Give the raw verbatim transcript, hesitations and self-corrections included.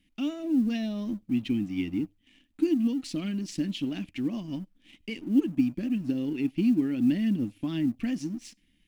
"Oh, well," rejoined the Idiot, "good looks aren't essential after all. It would be better, though, if he were a man of fine presence.